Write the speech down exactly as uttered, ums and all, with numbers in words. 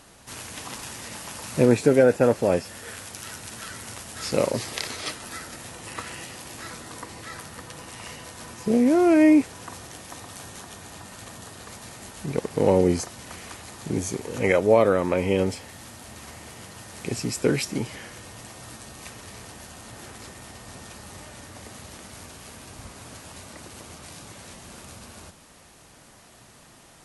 And we still got a ton of flies. So, say hi. Don't always. I got water on my hands. Guess he's thirsty.